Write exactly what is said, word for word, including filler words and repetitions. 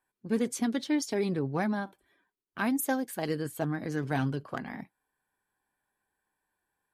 With the temperatures starting to warm up, I'm so excited the summer is around the corner.